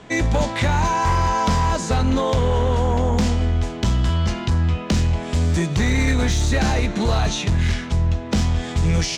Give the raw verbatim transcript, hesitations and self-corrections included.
показано. Ти дивишся і плачеш. Ну